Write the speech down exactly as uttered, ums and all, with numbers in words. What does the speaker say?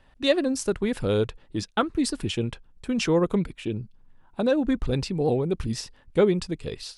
The evidence that we have heard is amply sufficient to ensure a conviction, and there will be plenty more when the police go into the case.